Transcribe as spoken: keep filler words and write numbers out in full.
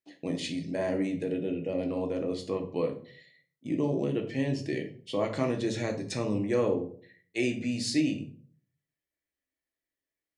when she's married, da da da da, and all that other stuff. But you don't wear the pants there. So I kind of just had to tell him, yo, A B C.